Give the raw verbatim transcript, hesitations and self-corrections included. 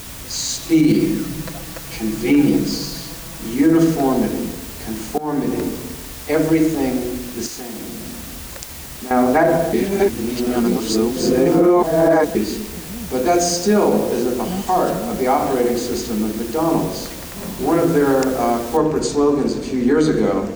speed, convenience, uniformity, conformity, everything the same. Now that is, but that still is at the heart of the operating system of McDonald's. One of their uh, corporate slogans a few years ago